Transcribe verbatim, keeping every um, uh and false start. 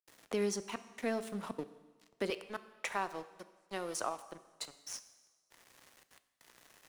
There is a path trail from home, but it cannot travel till the snow is off the mountains.